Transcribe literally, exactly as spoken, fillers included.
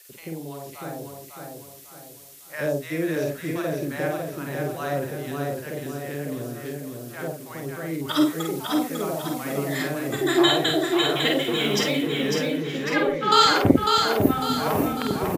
As David has prepared his back and had life and life and my enemies. Chapter twenty-three. Come on!